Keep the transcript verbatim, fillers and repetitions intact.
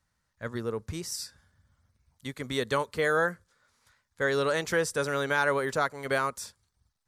every little piece. You can be a don't carer, very little interest, doesn't really matter what you're talking about.